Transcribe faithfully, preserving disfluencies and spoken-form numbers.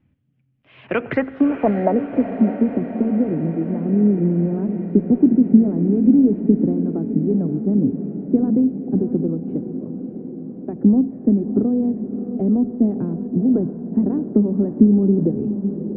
Rok předtím jsem na listě smrti svého vyznání zmínila, že pokud bych měla někdy ještě trénovat jinou zemi, chtěla bych, aby to bylo Česko. Tak moc se mi projev, emoce a vůbec hra tohohle týmu líbily.